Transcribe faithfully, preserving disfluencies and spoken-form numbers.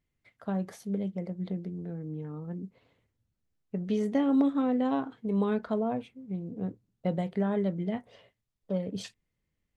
kaygısı bile gelebilir, bilmiyorum ya. Hani ya bizde ama hala hani markalar, e, bebeklerle bile